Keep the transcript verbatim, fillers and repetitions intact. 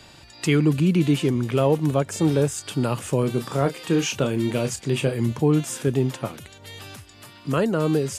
Theologie, die dich im Glauben wachsen lässt, nachfolge praktisch, dein geistlicher Impuls für den Tag. Mein Name ist